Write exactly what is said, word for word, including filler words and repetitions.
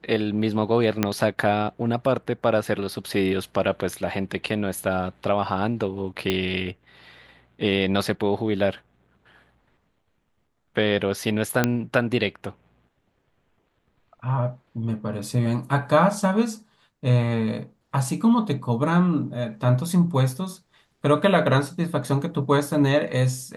el mismo gobierno saca una parte para hacer los subsidios para pues la gente que no está trabajando o que eh, no se pudo jubilar, pero sí no es tan, tan directo. Ah, me parece bien. Acá, ¿sabes? Eh, así como te cobran eh, tantos impuestos, creo que la gran satisfacción que tú puedes tener es